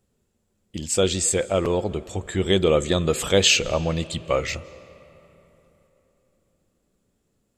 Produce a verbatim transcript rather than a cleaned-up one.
Il s'agissait alors de procurer de la viande fraîche à mon équipage.